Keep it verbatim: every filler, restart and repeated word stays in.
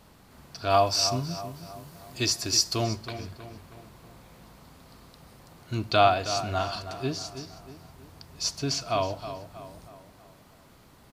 Draußen ist es dunkel, und da es Nacht ist, ist es auch